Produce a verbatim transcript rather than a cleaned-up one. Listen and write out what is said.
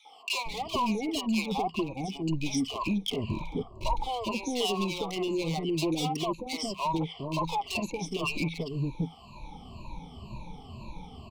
Généralement, la mise d'apparence est historique. Au cours d'une cérémonie organisée la nuit de la vingt-quatre décembre, on complète l'historique.